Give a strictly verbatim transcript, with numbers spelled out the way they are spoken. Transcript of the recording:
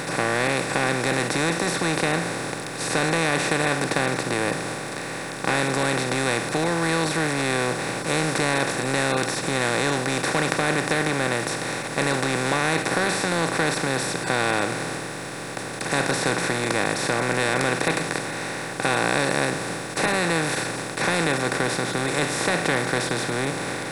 Alright, I'm going to do it this weekend. Sunday I should have the time to do it. I'm going to do a four reels review, in-depth notes, you know, it'll be twenty-five to thirty minutes, and it'll be my personal Christmas uh, episode for you guys. So I'm gonna I'm gonna pick uh, a, a tentative kind of a Christmas movie. It's set during Christmas movie,